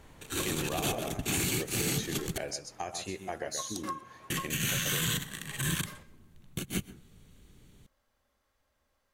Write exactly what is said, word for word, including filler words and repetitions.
in Ra is referred to as Ati Agasu in Hebrew.